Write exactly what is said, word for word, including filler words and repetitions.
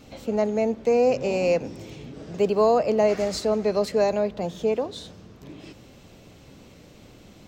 Finalmente, eh, derivó en la detención de dos ciudadanos extranjeros.